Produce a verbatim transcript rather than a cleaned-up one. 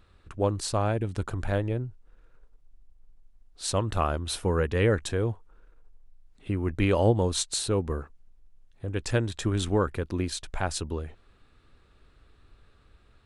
one side of the companion. Sometimes, for a day or two, he would be almost sober, and attend to his work at least passably.